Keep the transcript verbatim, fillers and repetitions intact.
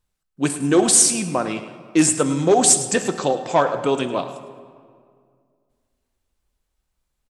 with no seed money is the most difficult part of building wealth.